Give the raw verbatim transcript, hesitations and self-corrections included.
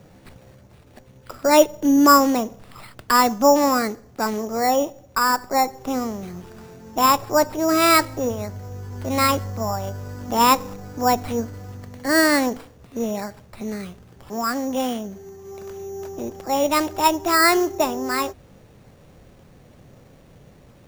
Great moments are born from great opportunities. That's what you have here tonight, boys. That's what you earned here tonight. One game. You play them ten times, they might